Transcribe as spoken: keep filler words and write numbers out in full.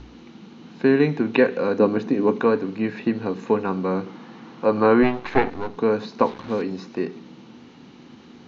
failing to get a domestic worker to give him her phone number a marine trade worker stalked her instead